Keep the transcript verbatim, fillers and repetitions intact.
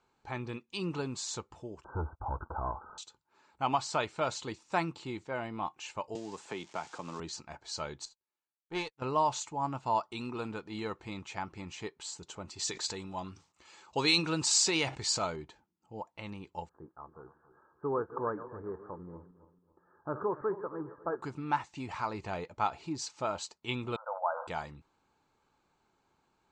Independent England Supporters Podcast. Now, I must say, firstly, thank you very much for all the feedback on the recent episodes. Be it the last one of our England at the European Championships, the twenty sixteen one, or the England C episode, or any of the others. It's always great to hear from you. And of course, recently we spoke with Matthew Halliday about his first England away game.